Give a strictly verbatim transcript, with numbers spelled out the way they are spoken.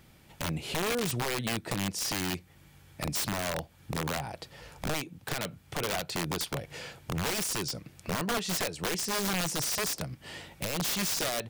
And here's where you can see and smell the rat. Let me kind of put it out to you this way. Racism. Remember what she says. Racism is a system. And she said